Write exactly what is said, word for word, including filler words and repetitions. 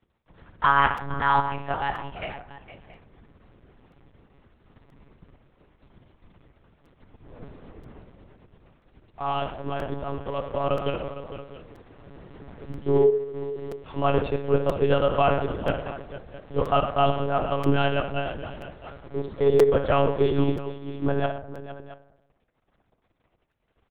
I'm not going here. जो हमारे क्षेत्र में सबसे ज़्यादा बाढ़ जो हर साल में में आ जाता है उसके लिए बचाव के लिए